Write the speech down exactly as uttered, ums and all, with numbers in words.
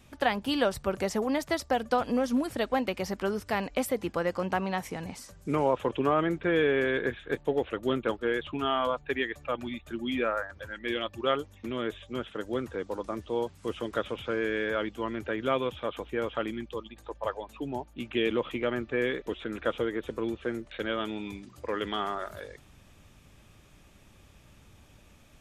Tranquilos, porque según este experto no es muy frecuente que se produzcan este tipo de contaminaciones. No, afortunadamente es, es poco frecuente, aunque es una bacteria que está muy distribuida en, en el medio natural, no es no es frecuente, por lo tanto pues son casos eh, habitualmente aislados, asociados a alimentos listos para consumo y que lógicamente pues en el caso de que se producen generan un problema eh,